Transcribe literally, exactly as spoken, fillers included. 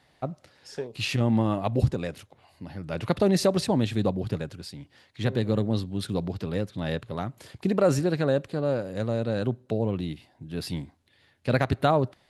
sabe? Sim. Que chama Aborto Elétrico, na realidade. O Capital Inicial principalmente veio do Aborto Elétrico, assim, que já uhum. pegaram algumas músicas do Aborto Elétrico na época lá. Porque de Brasília, naquela época, ela, ela era, era o polo ali, de, assim, que era a capital,